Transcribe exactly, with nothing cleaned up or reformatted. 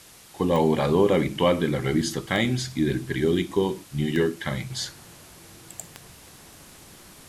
Colaborador habitual de la revista Times y del periódico New York Times.